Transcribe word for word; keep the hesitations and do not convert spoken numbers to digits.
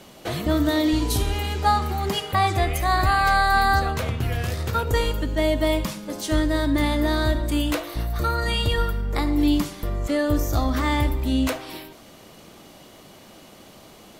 由哪里去保护你爱的他 ？Oh baby baby, let's try the melody. Only you and me feel so happy.